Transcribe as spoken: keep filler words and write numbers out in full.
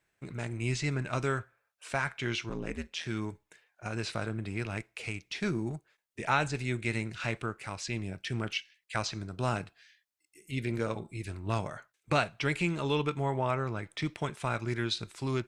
magnesium and other factors related to uh, this vitamin D, like K two, the odds of you getting hypercalcemia, too much calcium in the blood, even go even lower. But drinking a little bit more water, like two point five liters of fluid